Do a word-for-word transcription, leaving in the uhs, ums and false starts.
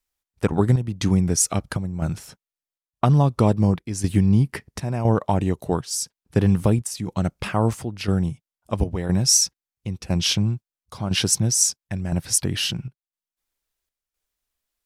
that we're going to be doing this upcoming month. Unlock God Mode is a unique ten-hour audio course that invites you on a powerful journey of awareness, intention, consciousness, and manifestation.